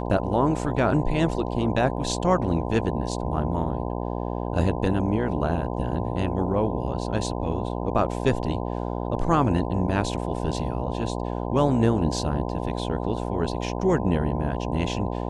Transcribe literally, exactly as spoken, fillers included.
That long-forgotten pamphlet came back with startling vividness to my mind. I had been a mere lad then, and Moreau was, I suppose, about fifty, a prominent and masterful physiologist, well known in scientific circles for his extraordinary imagination